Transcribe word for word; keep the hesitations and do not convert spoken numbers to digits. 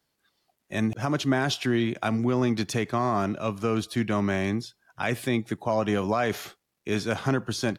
and how much mastery I'm willing to take on of those two domains, I think the quality of life is one hundred percent